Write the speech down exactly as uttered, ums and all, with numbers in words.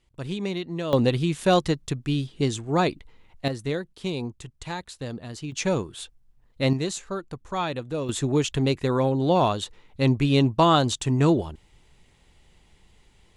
But he made it known that he felt it to be his right as their king to tax them as he chose. And this hurt the pride of those who wished to make their own laws and be in bonds to no one.